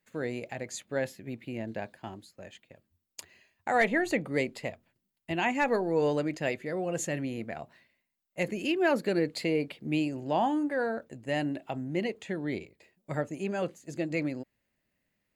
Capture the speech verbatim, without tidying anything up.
free at expressvpn dot com slash Kim. All right, here's a great tip. And I have a rule, let me tell you, if you ever want to send me an email, if the email is going to take me longer than a minute to read, or if the email is going to take me